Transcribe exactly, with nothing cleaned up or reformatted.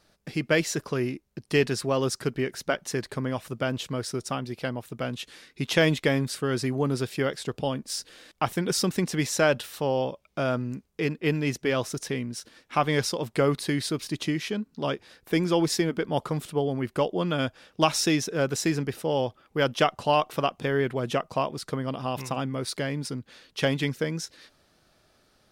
he basically did as well as could be expected coming off the bench most of the times he came off the bench. He changed games for us. He won us a few extra points. I think there's something to be said for, um, in, in these Bielsa teams, having a sort of go-to substitution. Like, things always seem a bit more comfortable when we've got one. Uh, last season, uh, the season before, we had Jack Clark for that period where Jack Clark was coming on at half-time mm. most games and changing things.